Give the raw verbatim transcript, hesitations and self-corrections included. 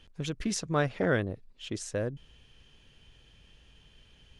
"There's a piece of my hair in it," she said.